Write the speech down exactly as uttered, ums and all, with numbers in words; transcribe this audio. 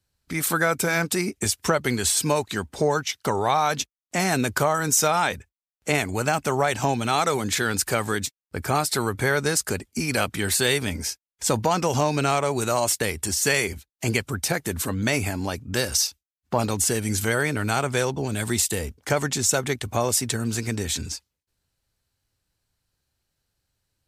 you forgot to empty is prepping to smoke your porch, garage, and the car inside. And without the right home and auto insurance coverage, the cost to repair this could eat up your savings. So bundle home and auto with Allstate to save and get protected from mayhem like this. Bundled savings vary and are not available in every state. Coverage is subject to policy terms and conditions.